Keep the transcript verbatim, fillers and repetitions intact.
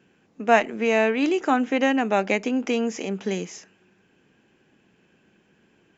but we're really confident about getting things in place